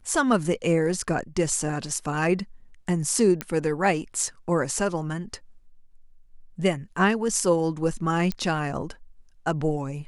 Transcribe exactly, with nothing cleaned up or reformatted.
Some of the heirs got dissatisfied and sued for their rights or a settlement. Then I was sold with my child, a boy.